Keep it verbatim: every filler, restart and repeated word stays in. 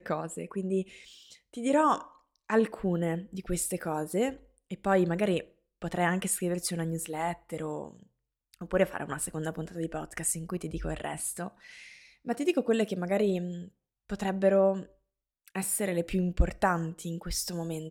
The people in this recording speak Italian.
cose, quindi ti dirò alcune di queste cose e poi magari potrai anche scriverci una newsletter o, oppure fare una seconda puntata di podcast in cui ti dico il resto, ma ti dico quelle che magari potrebbero essere le più importanti in questo momento.